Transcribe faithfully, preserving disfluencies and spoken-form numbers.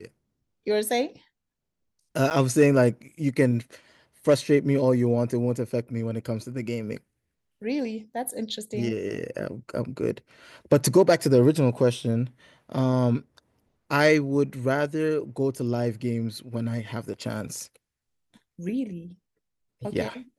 You were saying? Uh, I was saying like you can frustrate me all you want. It won't affect me when it comes to the gaming. Really? That's interesting. Yeah, I'm, I'm good. But to go back to the original question, um, I would rather go to live games when I have the chance. Really? Yeah. Okay.